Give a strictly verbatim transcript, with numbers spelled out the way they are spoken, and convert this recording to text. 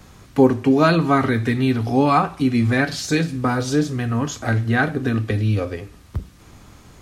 Portugal va retenir Goa i diverses bases menors al llarg del període.